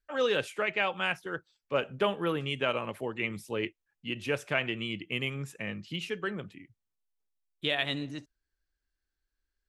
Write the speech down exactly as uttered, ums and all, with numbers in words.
really a strikeout master, but don't really need that on a four game slate. You just kind of need innings, and he should bring them to you. Yeah, and